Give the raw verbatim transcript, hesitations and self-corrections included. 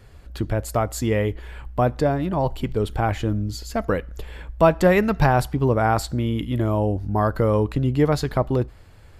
to pets dot c a. But, uh, you know, I'll keep those passions separate. But uh, in the past, people have asked me, you know, Marco, can you give us a couple of